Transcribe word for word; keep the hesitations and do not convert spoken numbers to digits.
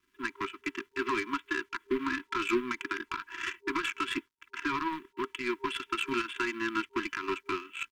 να εκπροσωπείτε. Εδώ είμαστε, τα ακούμε, τα ζούμε κτλ. Εν πάση περιπτώσει, θεωρώ ότι ο Κώστας Τασούλας θα είναι ένας πολύ καλός πρόεδρος.